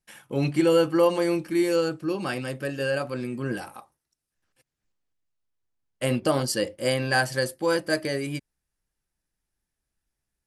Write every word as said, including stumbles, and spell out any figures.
Un kilo de plomo y un kilo de pluma y no hay perdedera por ningún lado. Entonces, en las respuestas que dijiste,